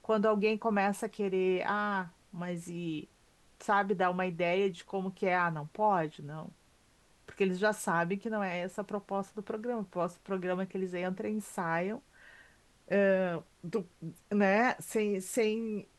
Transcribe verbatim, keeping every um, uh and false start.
Quando alguém começa a querer, ah, mas e, sabe, dar uma ideia de como que é, ah, não pode, não. Porque eles já sabem que não é essa a proposta do programa. A proposta do programa é que eles entram, ensaiam, do, né, sem, sem